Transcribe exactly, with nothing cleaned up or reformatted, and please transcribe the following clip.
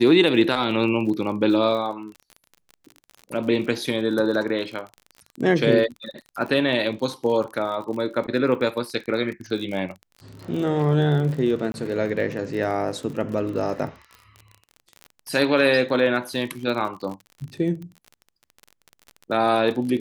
Devo dire la verità, non, non ho avuto una bella, una bella impressione del, della Grecia. Cioè, Atene è un po' sporca, come capitale europea forse è quella che mi è piaciuta di meno. No, neanche io penso che la Grecia sia sopravvalutata. Sai quale, quale nazione mi è piaciuta tanto? Sì. La Repubblica